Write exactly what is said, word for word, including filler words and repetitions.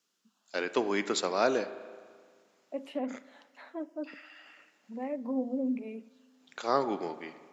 अरे तो वही तो सवाल है। अच्छा मैं घूमूंगी। कहाँ घूमोगी?